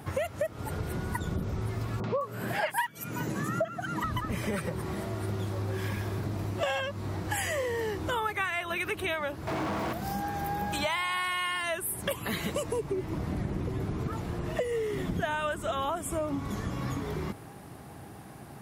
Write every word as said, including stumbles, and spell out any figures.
Oh my god, hey, look at the camera. Yes! That was awesome.